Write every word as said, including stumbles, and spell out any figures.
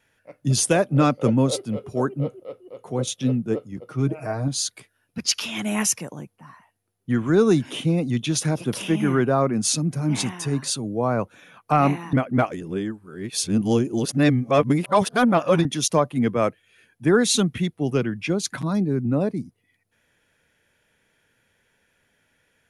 Is that not the most important question that you could ask? But you can't ask it like that. You really can't. You just have you to can't. figure it out, and sometimes yeah. it takes a while. Um, yeah. Recently, I'm not just talking about, there are some people that are just kind of nutty.